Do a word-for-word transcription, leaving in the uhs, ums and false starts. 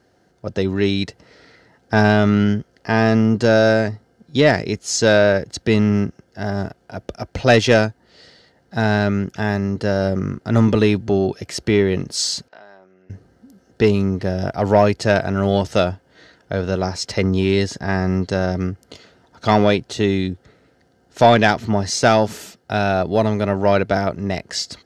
what they read. Um, and uh, yeah, it's uh, it's been uh, a, a pleasure um, and um, an unbelievable experience um, being uh, a writer and an author over the last ten years, and um, I can't wait to find out for myself uh, what I'm going to write about next.